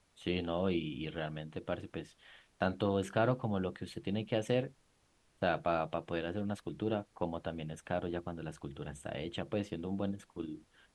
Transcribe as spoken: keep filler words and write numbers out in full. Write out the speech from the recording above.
Sí, no, y, y realmente, parce, pues, tanto es caro como lo que usted tiene que hacer, o sea, para poder hacer una escultura, como también es caro ya cuando la escultura está hecha, pues, siendo un buen escul